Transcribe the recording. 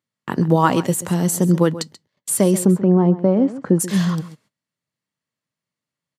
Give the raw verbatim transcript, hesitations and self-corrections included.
and why this person would say something like this, because mm-hmm.